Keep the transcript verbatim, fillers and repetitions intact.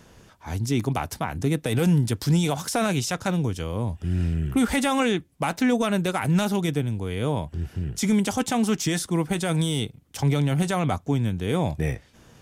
아 이제 이거 맡으면 안 되겠다 이런 이제 분위기가 확산하기 시작하는 거죠. 음. 그리고 회장을 맡으려고 하는 데가 안 나서게 되는 거예요. 음흠. 지금 이제 허창소 지에스그룹 회장이 정경련 회장을 맡고 있는데요. 네.